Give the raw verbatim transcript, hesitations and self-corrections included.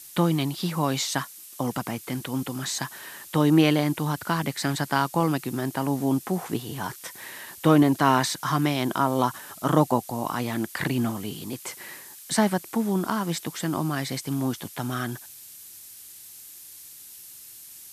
toinen hihoissa, olkapäitten tuntumassa, toi mieleen tuhatkahdeksansataakolmekymmentäluvun puhvihihat, toinen taas hameen alla rokokoajan krinoliinit, saivat puvun aavistuksenomaisesti muistuttamaan